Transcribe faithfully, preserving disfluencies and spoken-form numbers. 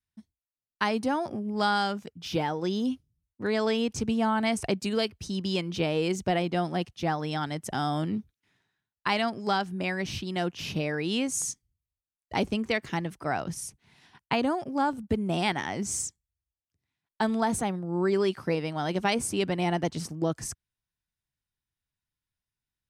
I don't love jelly, really, to be honest. I do like P B and J's, but I don't like jelly on its own. I don't love maraschino cherries. I think they're kind of gross. I don't love bananas unless I'm really craving one. Like if I see a banana that just looks